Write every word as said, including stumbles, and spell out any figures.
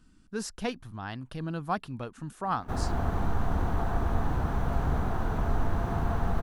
This cape of mine came in a Viking boat from France.